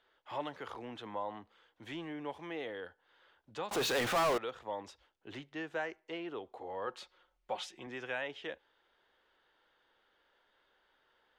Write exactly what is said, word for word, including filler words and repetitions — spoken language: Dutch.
Hanneke Groenteman, wie nu nog meer? Dat is eenvoudig, want Liedewij Edelkoort past in dit rijtje.